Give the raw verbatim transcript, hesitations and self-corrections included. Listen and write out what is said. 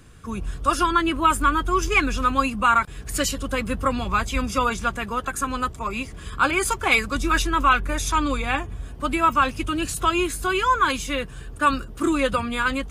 To, że ona nie była znana, to już wiemy, że na moich barach chce się tutaj wypromować i ją wziąłeś dlatego, tak samo na twoich, ale jest okej, okay, zgodziła się na walkę, szanuję, podjęła walki, to niech stoi, stoi ona i się tam pruje do mnie, a nie